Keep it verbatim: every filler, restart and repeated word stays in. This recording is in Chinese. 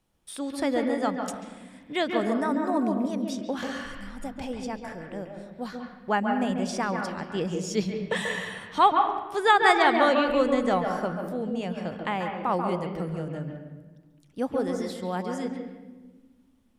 酥脆的那种热狗的那种糯米面皮，哇，然后再配一下可乐，哇，完美的下午茶点心。好，不知道大家有没有遇过那种很负面、很爱抱怨的朋友呢？又或者是说啊，就是